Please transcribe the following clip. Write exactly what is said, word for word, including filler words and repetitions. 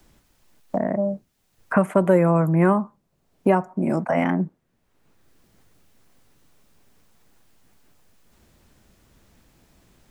Ee, Kafa da yormuyor, yapmıyor da yani.